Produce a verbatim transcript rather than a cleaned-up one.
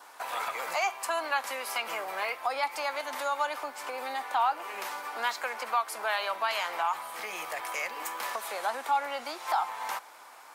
etthundratusen kronor. Och Hjärta, jag vet att du har varit sjukskriven ett tag. Mm. När ska du tillbaka och börja jobba igen då? Fredag kväll. På fredag. Hur tar du dig dit då?